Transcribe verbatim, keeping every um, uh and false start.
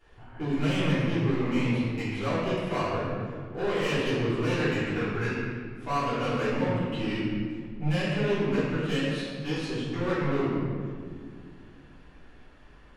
whose name in Hebrew means exalted Father, or as it was later interpreted, Father of a multitude, naturally represents this historic move.